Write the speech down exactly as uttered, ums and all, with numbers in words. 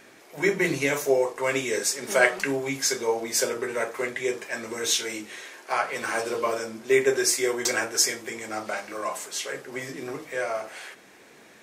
We've been here for twenty years. In mm-hmm. fact, two weeks ago, we celebrated our twentieth anniversary uh, in Hyderabad, and later this year, we're going to have the same thing in our Bangalore office, right? We, in, uh,